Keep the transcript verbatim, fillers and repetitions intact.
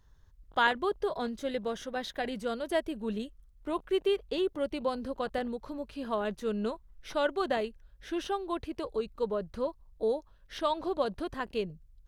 পার্বত্য অঞ্চলে বসবাসকারী জনজাতিগুলি প্রকৃতির এই প্রতিবন্ধকতার মুখোমুখি হওয়ার জন্য সর্বদাই সুসংগঠিত ঐক্যবদ্ধ ও সংঘবদ্ধ থাকেন।